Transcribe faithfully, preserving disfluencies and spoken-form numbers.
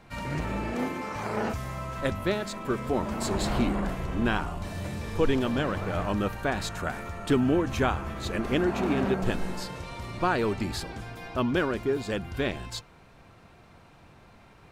Advanced performance is here, now, putting America on the fast track to more jobs and energy independence. Biodiesel, America's advanced